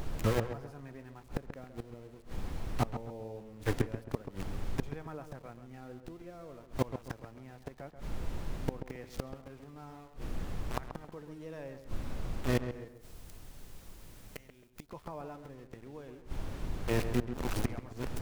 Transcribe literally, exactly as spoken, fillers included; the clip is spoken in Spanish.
Luego además esa me viene más cerca, yo a veces hago actividades por allí. Eso se llama la serranía del Turia o, la, o las serranías secas, porque son, es una, una cordillera, es eh, el pico Jabalambre de Teruel, que es, digamos,